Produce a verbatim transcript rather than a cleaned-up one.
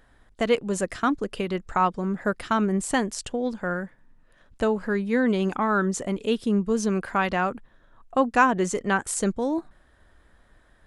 That it was a complicated problem her common sense told her, though her yearning arms and aching bosom cried out, "Oh God, is it not simple?"